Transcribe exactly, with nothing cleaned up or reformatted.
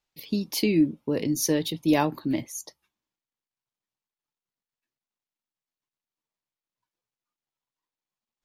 He too were in search of the alchemist.